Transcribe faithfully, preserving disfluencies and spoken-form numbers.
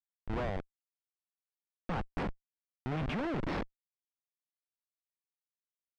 Well, but rejoice.